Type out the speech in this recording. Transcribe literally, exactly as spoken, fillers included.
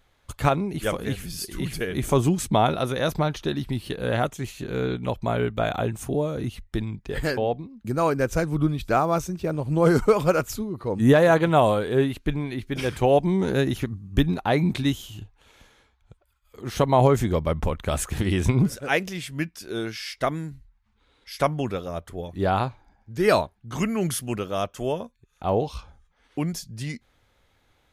kann. Ich, ja, ich, ich, ich versuch's mal. Also erstmal stelle ich mich äh, herzlich äh, nochmal bei allen vor. Ich bin der Torben. Genau, in der Zeit, wo du nicht da warst, sind ja noch neue Hörer dazugekommen. Ja, ja, genau. Ich bin, ich bin der Torben. Ich bin eigentlich schon mal häufiger beim Podcast gewesen. Du bist eigentlich mit äh, Stamm, Stammmoderator. Ja. Der Gründungsmoderator. Auch. Und die